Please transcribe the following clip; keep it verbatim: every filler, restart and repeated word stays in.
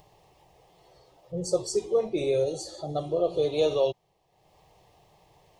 In subsequent years, a number of areas also